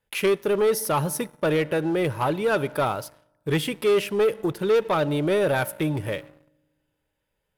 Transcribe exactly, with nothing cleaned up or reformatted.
क्षेत्र में साहसिक पर्यटन में हालिया विकास ऋषिकेश में उथले पानी में रैफ्टिंग है।